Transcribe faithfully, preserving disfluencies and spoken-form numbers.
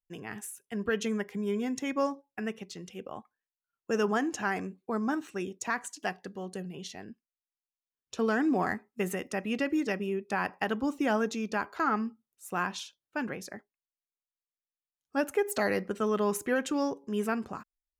us and bridging the communion table and the kitchen table with a one-time or monthly tax-deductible donation. To learn more, visit w w w dot edible theology dot com slash fundraiser. Let's get started with a little spiritual mise en place.